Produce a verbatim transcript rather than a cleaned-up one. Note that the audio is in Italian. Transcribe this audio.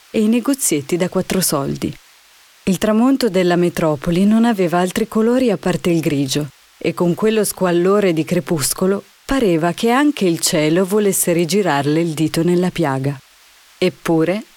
e i negozietti da quattro soldi. Il tramonto della metropoli non aveva altri colori a parte il grigio, e con quello squallore di crepuscolo pareva che anche il cielo volesse rigirarle il dito nella piaga. Eppure